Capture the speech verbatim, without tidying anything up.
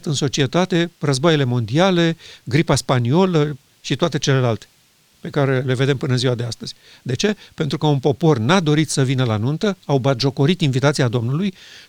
în societate războaiele mondiale, gripa spaniolă și toate celelalte pe care le vedem până ziua de astăzi. De ce? Pentru că un popor n-a dorit să vină la nuntă, au batjocorit invitația Domnului